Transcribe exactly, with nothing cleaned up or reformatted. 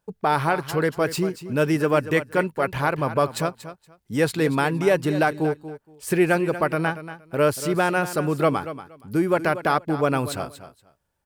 पाहाड छोडेपछि नदी जब डेक्कन पठारमा बग्छ, यसले मान्डिया जिल्लाको श्रीरङ्गपटना र शिवाना समुद्रमा दुईवटा टापु बनाउँछ।